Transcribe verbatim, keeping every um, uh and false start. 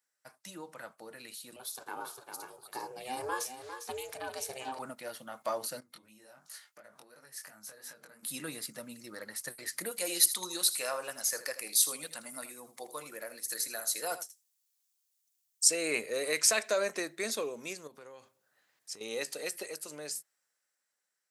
activo para poder elegir los trabajos que estás buscando. Y además, también creo que sería bueno que hagas una pausa en tu vida para poder descansar, estar tranquilo y así también liberar estrés. Creo que hay estudios que hablan acerca que el sueño también ayuda un poco a liberar el estrés y la ansiedad. Sí, exactamente, pienso lo mismo, pero sí, esto, este, estos meses